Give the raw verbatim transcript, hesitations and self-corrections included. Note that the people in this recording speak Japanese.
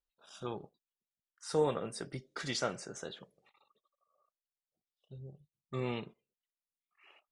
そう。そうなんですよ。びっくりしたんですよ、最初。うん。